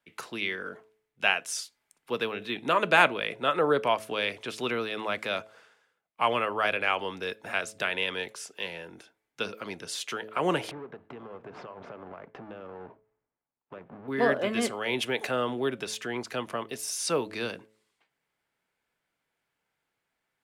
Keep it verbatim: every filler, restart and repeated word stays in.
clear that's what they want to do. Not in a bad way, not in a rip-off way, just literally in like a, I want to write an album that has dynamics and the, I mean, the string. I want to hear what the demo of this song sounded like to know, like, where well, did this it, arrangement come? Where did the strings come from? It's so good.